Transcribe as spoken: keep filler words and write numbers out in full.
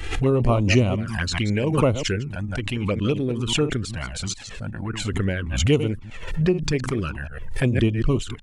Whereupon Jem, asking no question and thinking but little of the circumstances under which the command was given, did take the letter and did post it.